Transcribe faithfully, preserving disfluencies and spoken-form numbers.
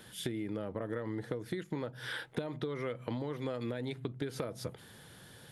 и на программу Михаила Фишмана. Там тоже можно на них подписаться.